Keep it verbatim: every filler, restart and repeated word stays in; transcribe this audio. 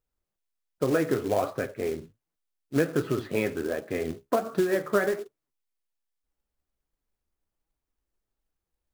The Lakers lost that game. Memphis was handed that game. But to their credit,